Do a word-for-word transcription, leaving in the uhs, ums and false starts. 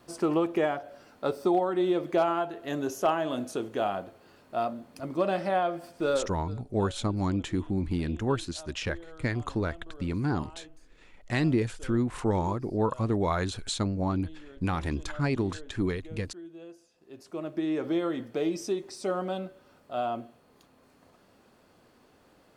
To look at authority of God and the silence of God. Um, I'm going to have the... Strong, or someone to whom he endorses the check, can collect the amount. And if through fraud or otherwise someone not entitled to it gets... It's going to be a very basic sermon. Um,